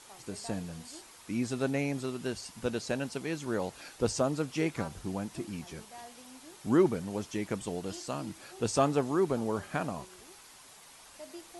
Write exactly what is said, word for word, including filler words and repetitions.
descendants. These are the names of the, the descendants of Israel, the sons of Jacob, who went to Egypt. Reuben was Jacob's oldest son. The sons of Reuben were Hanok,